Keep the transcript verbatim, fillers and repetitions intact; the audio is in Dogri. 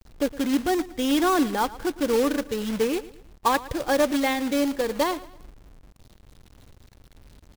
तकरीबन तेरह लाख करोड़ रुपए दे अठ अरब लैन देन करदा है।